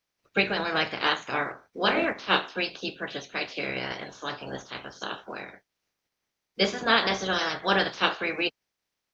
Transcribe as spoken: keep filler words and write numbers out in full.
frequently like to ask are, what are your top three key purchase criteria in selecting this type of software? This is not necessarily like, what are the top three reasons